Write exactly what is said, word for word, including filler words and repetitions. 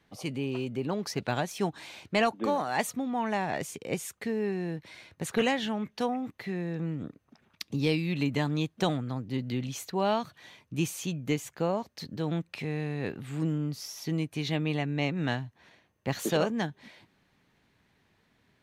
C'est des, des longues séparations. Mais alors, de... quand, à ce moment-là, est-ce que... Parce que là, j'entends que... Il y a eu les derniers temps dans de, de l'histoire des sites d'escorte, donc euh, vous, ce n'était jamais la même personne.